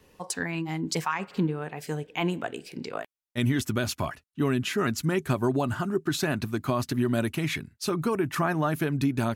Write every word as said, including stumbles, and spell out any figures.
altering. And if I can do it, I feel like anybody can do it. And here's the best part. Your insurance may cover one hundred percent of the cost of your medication. So go to try life M D dot